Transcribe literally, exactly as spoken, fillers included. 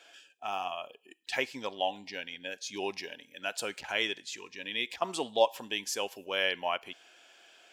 uh, taking the long journey, and that's your journey, and that's okay that it's your journey. And it comes a lot from being self-aware, in my opinion.